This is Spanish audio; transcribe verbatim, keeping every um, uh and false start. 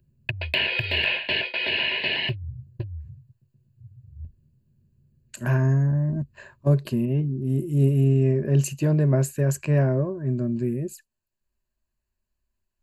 Ah, ok. ¿Y, y el sitio donde más te has quedado, en dónde es?